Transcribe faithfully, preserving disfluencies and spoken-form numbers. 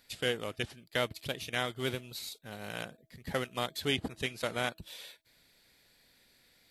for well, different garbage collection algorithms, uh, concurrent mark sweep and things like that.